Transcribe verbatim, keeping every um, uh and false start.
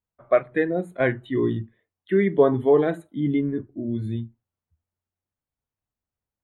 apartenas al tiuj, kiuj bonvolas ilin uzi.